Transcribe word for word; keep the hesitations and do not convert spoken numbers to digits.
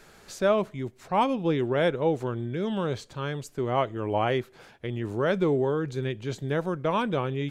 self you've probably read over numerous times throughout your life, and you've read the words and it just never dawned on you